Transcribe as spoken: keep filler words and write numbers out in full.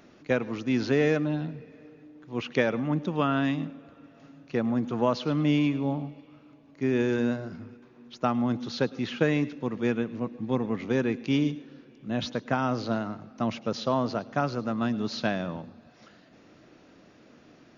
Quero-vos dizer que vos quero muito bem, que é muito vosso amigo, que está muito satisfeito por, ver, por vos ver aqui, nesta casa tão espaçosa, a casa da Mãe do Céu.